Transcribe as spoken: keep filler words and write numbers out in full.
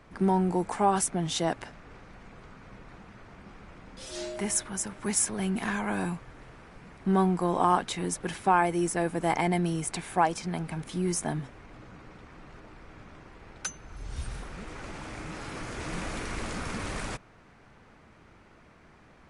Mongol craftsmanship. This was a whistling arrow. Mongol archers would fire these over their enemies to frighten and confuse them.